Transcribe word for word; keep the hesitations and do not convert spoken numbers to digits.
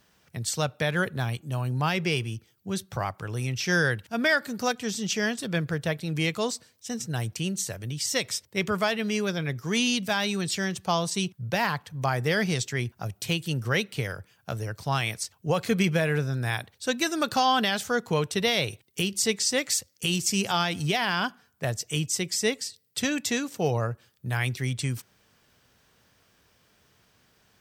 and slept better at night knowing my baby was properly insured. American Collectors Insurance have been protecting vehicles since nineteen seventy-six. They provided me with an agreed value insurance policy backed by their history of taking great care of their clients. What could be better than that? So give them a call and ask for a quote today. eight six six A C I Y E A. That's eight six six, two two four, nine three two four.